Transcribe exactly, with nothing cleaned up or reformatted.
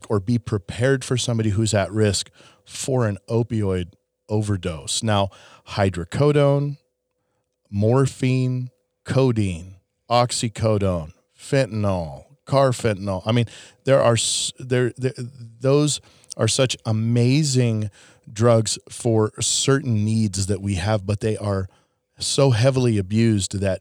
or be prepared for somebody who's at risk for an opioid overdose. Now, hydrocodone, morphine, codeine, oxycodone, fentanyl, carfentanil. I mean, there are there, there those are such amazing drugs for certain needs that we have, but they are so heavily abused that